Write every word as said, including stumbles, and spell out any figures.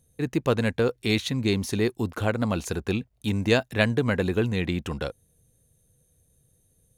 രണ്ടായിരത്തി പതിനെട്ട് ഏഷ്യൻ ഗെയിംസിലെ ഉദ്ഘാടന മത്സരത്തിൽ ഇന്ത്യ രണ്ട് മെഡലുകൾ നേടിയിട്ടുണ്ട്.